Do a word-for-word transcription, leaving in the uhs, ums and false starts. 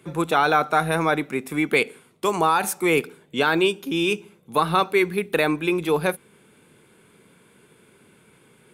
भूचाल आता है हमारी पृथ्वी पे तो मार्स क्वेक यानी कि वहाँ पे भी ट्रेम्बलिंग जो है